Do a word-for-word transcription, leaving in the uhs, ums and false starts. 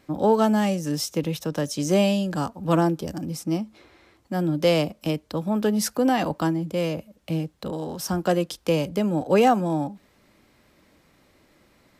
オーガナイズしてる人たち全員がボランティアなんですね。なので、えっと、本当に少ないお金で、えっと、参加できて、でも親も